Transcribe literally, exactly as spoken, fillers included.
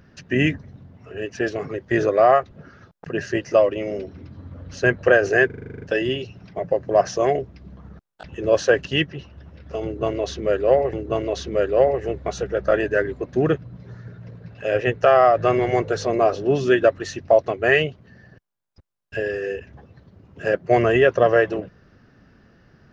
Pico, a gente fez uma limpeza lá, o prefeito Laurinho sempre presente aí com a população e nossa equipe, estamos dando nosso melhor, estamos dando nosso melhor junto com a Secretaria de Agricultura. É, a gente está dando uma manutenção nas luzes aí da principal também, é, repondo aí através do